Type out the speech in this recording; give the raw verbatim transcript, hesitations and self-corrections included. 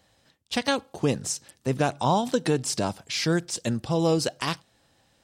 Check out Quince. They've got all the good stuff, shirts and polos, act-